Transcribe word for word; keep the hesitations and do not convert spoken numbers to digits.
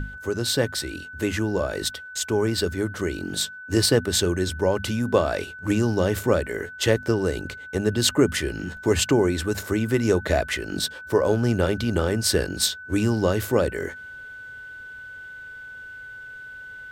For the sexy, visualized stories of your dreams, this episode is brought to you by Real Life Writer. Check the link in the description for stories with free video captions for only ninety-nine cents. Real Life Writer.